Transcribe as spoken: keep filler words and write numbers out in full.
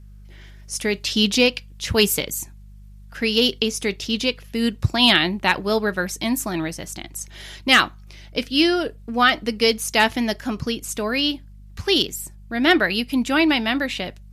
Strategic choices. Create a strategic food plan that will reverse insulin resistance. Now, if you want the good stuff and the complete story, please remember, you can join my membership